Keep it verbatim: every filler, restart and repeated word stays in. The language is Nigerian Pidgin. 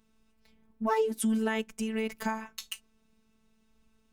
Why you too like the red car?